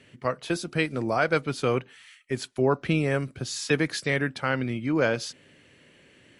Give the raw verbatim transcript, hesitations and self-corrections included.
participate in the live episode. It's four p.m. Pacific Standard Time in the U S